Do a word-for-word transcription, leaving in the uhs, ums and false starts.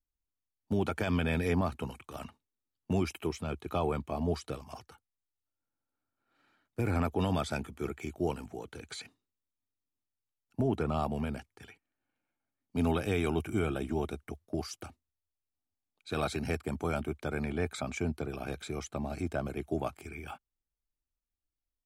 Muuta kämmeneen ei mahtunutkaan. Muistutus näytti kauempaa mustelmalta. Perhana kun oma sänky pyrkii kuolinvuoteeksi. Muuten aamu menetteli. Minulle ei ollut yöllä juotettu kusta. Selasin hetken pojan tyttäreni Leksan synttärilahjaksi ostamaa Itämeri-kuvakirjaa.